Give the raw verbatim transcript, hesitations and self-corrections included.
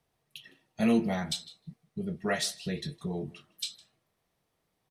An old man with a breastplate of gold.